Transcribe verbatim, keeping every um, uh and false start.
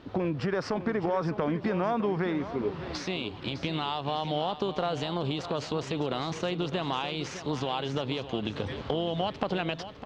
Com direção perigosa, então, empinando o veículo. Sim, empinava a moto, trazendo risco à sua segurança e dos demais usuários da via pública. O motopatrulhamento